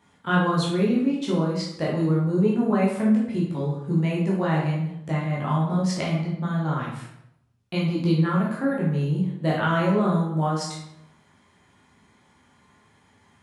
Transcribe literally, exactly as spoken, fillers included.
I was really rejoiced that we were moving away from the people who made the wagon that had almost ended my life. And it did not occur to me that I alone was to